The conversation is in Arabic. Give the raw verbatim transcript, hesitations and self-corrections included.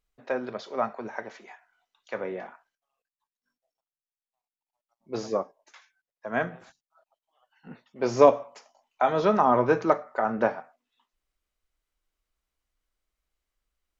انت اللي مسؤول عن كل حاجة فيها كبياع. بالظبط. تمام. بالظبط. امازون عرضت لك عندها.